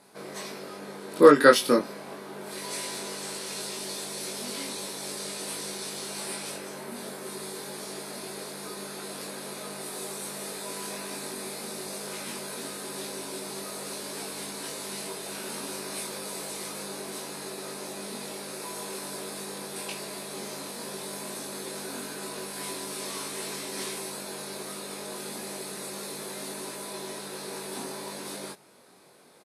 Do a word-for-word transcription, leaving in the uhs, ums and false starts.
Только что.